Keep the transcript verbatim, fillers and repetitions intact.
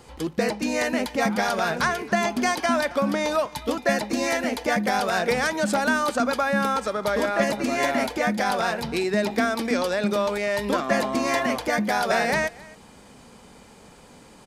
Tú te tienes que acabar. Antes que acabes conmigo, tú te tienes que acabar. Que año salado, sabe para allá, sabe para allá. Tú te tienes que acabar. Y del cambio del gobierno, tú te tienes que acabar.